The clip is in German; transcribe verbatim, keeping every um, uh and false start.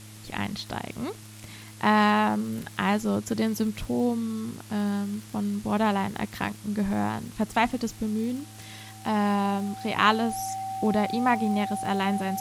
einsteigen. Ähm, also zu den Symptomen ähm, von Borderline-Erkrankten gehören verzweifeltes Bemühen, ähm, reales oder imaginäres Alleinseins